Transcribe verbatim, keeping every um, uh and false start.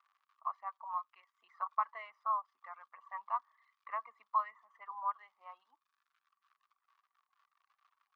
O sea, como que si sos parte de eso o si te representa, creo que sí podés hacer humor desde ahí.